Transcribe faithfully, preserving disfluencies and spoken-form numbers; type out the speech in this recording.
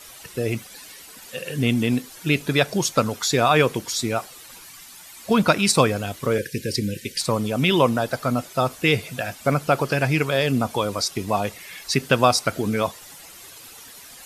niin, niin liittyviä kustannuksia, ajoituksia. Kuinka isoja nämä projektit esimerkiksi on ja milloin näitä kannattaa tehdä? Kannattaako tehdä hirveän ennakoivasti vai sitten vasta kun jo